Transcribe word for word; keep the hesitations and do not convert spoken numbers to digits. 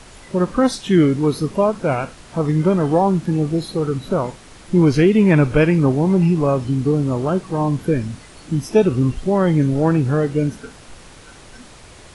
What oppressed Jude was the thought that, having done a wrong thing of this sort himself, he was aiding and abetting the woman he loved in doing a like wrong thing, instead of imploring and warning her against it.